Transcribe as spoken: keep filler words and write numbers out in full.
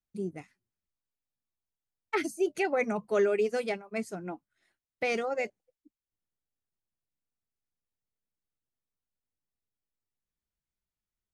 Así que bueno, colorido ya no me sonó, pero de,